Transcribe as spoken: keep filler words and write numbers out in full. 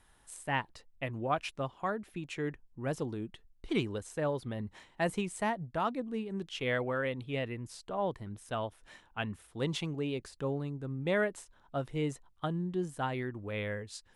sat and watched the hard-featured, resolute, pitiless salesman as he sat doggedly in the chair wherein he had installed himself, unflinchingly extolling the merits of his undesired wares,